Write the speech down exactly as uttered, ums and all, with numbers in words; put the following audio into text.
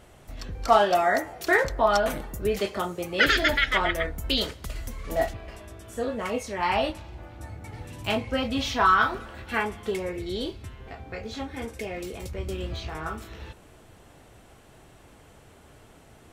color purple with the combination of color pink. Look. So nice, right? And pwede siyang hand carry. Pwede siyang hand carry and pwede rin siyang